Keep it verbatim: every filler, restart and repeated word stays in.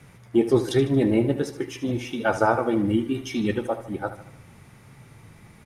Je to zřejmě nejnebezpečnější a zároveň největší jedovatý had.